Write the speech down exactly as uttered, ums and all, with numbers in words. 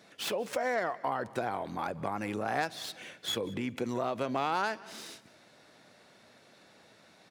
So fair art thou, my bonny lass, so deep in love am I,